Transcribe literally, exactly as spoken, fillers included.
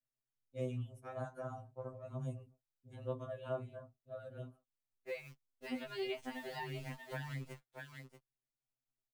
Y ahí me falta por lo menos yendo para la vida, la verdad. Sí, de hecho me diría estar en la vida actualmente, actualmente.